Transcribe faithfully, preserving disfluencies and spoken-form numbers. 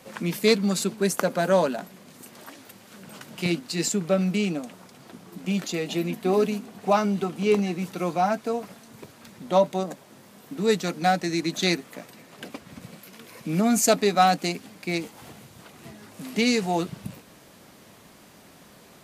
mi fermo su questa parola che Gesù bambino dice ai genitori quando viene ritrovato dopo due giornate di ricerca. Non sapevate che devo